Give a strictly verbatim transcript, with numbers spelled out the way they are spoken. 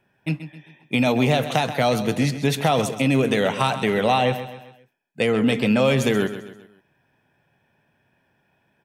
You know, we have clap crowds, but these, this crowd was into it. They were hot. They were live. They were making noise. They were